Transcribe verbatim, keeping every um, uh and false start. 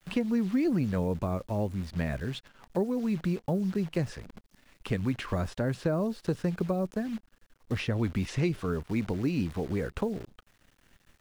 Can we really know about all these matters, or will we be only guessing? Can we trust ourselves to think about them, or shall we be safer if we believe what we are told?